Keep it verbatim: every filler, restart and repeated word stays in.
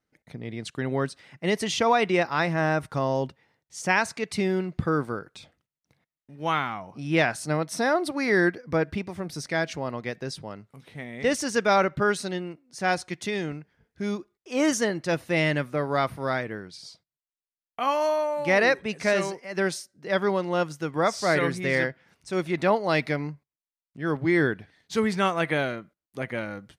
Canadian Screen Awards. And it's a show idea I have called Saskatoon Pervert. Wow. Yes. Now, it sounds weird, but people from Saskatchewan will get this one. Okay. This is about a person in Saskatoon who isn't a fan of the Rough Riders. Oh. Get it? Because so, there's everyone loves the Rough Riders so there. A, so if you don't like them, you're weird. So he's not like a like a